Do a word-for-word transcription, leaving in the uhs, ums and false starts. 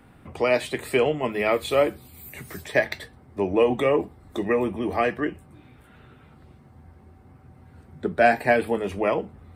plastic film on the outside to protect the logo, Gorilla Glue Hybrid. The back has one as well.